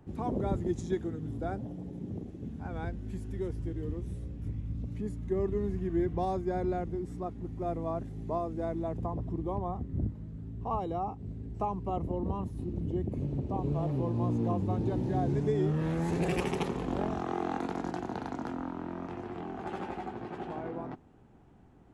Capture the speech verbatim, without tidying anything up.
Tam gaz geçecek önümüzden. Hemen pisti gösteriyoruz. Pist gördüğünüz gibi bazı yerlerde ıslaklıklar var. Bazı yerler tam kurudu ama hala tam performans sürülecek, tam performans gazlanacak bir halde değil.